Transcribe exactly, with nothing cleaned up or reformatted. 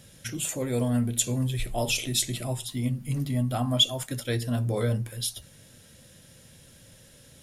Schlussfolgerungen bezogen sich ausschließlich auf die in Indien damals aufgetretene Beulenpest.